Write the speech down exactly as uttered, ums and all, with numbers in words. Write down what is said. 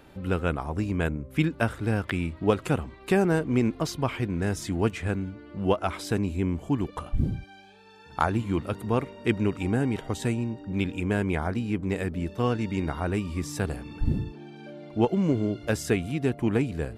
مبلغا عظيما في الأخلاق والكرم. كان من أصبح الناس وجها وأحسنهم خلقا. علي الأكبر ابن الإمام الحسين بن الإمام علي بن أبي طالب عليه السلام، وأمه السيدة ليلى